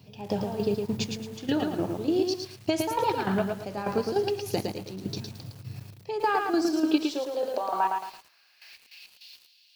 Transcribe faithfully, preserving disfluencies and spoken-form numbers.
کده‌های کوچولو نقلیش پسری همراه پدر بزرگش زندگی می‌کرد. پدر بزرگ شغل بامد